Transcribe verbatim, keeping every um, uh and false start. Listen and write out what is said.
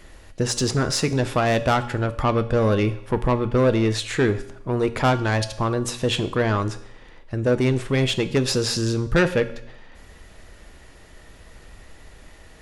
This does not signify a doctrine of probability, for probability is truth, only cognized upon insufficient grounds, and though the information it gives us is imperfect,